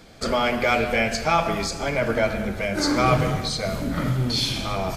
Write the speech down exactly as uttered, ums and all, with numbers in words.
Mine got advanced copies. I never got an advanced copy, so uh,